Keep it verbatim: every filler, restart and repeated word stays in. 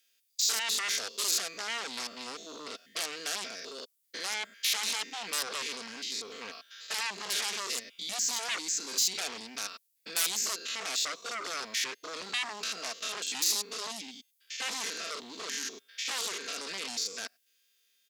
沙沙手臂上包了养牛屋了，让人难以买得。然而，沙黑并没有被这个难题所困扰，他用他的杀手锏一次又一次地击败了琳达。每一次他把小狗狗往时，我们都能看到他的决心和毅力。这就是他的无过之处，这就是他的魅力所在。